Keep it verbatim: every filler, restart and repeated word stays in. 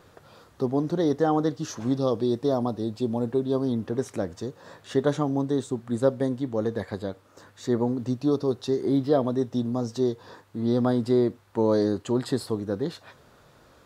তো বন্ধুরা, এতে আমাদের কি সুবিধা হবে? এতে আমাদের যে মনিটোরিয়ামে ইন্টারেস্ট লাগছে সেটা সম্বন্ধে রিজার্ভ ব্যাঙ্ক কি বলে দেখা যাক। সে এবং দ্বিতীয়ত হচ্ছে এই যে আমাদের তিন মাস যে ইএমআই যে চলছে স্থগিতাদেশ,